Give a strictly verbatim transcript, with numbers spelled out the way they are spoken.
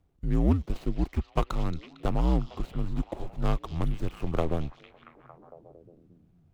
میون تصوُر چھُ پکان تمام قٕسمن ہٕنٛدِ خوفناک منظر سومبراوان۔